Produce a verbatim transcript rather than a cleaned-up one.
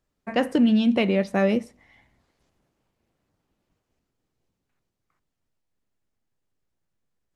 Sacas tu niño interior, ¿sabes?